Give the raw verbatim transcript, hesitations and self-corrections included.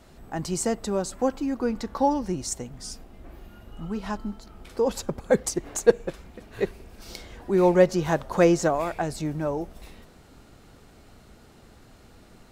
And he said to us, what are you going to call these things? And we hadn't thought about it. We already had Quasar, as you know.